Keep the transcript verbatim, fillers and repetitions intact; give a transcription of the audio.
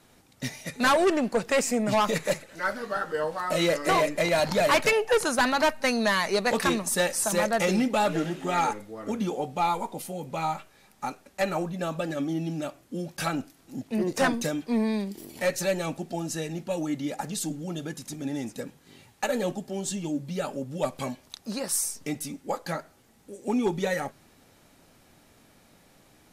Now, wouldn't quotation. I think this is another thing now. Okay, say any Bible would you oba walk of four bar and I would not ban a minimum who can't tempt. Etranya coupon say Nipa way, I just won a better team in them. I don't know coupon so you'll be a obua pump. Yes. And what can only be a